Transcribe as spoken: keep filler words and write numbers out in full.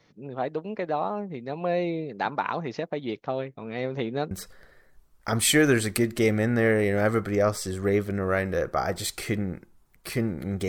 phải đúng cái đó thì nó mới đảm bảo thì sếp phải duyệt thôi. Còn em thì nó I'm sure there's a good game in there, you know, everybody else is raving around it, but I just couldn't couldn't engage